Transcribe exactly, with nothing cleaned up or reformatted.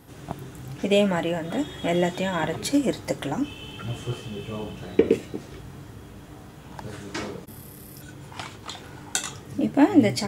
இதே மாதிரி வந்து எல்லாத்தையும் அரைச்சு எடுத்துக்கலாம். இப்போ இந்த